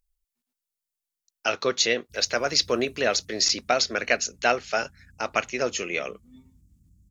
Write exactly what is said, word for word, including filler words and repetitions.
El cotxe estava disponible als principals mercats d'Alfa a partir del juliol.